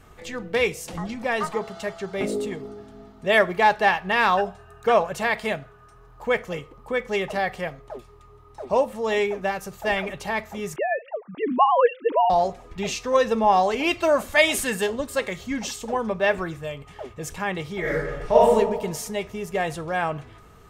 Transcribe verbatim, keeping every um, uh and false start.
your base, and you guys go protect your base too. There, we got that. Now, go attack him. Quickly, quickly attack him. Hopefully that's a thing. Attack these all. Destroy them all. Eat their faces. It looks like a huge swarm of everything is kind of here. Hopefully we can snake these guys around.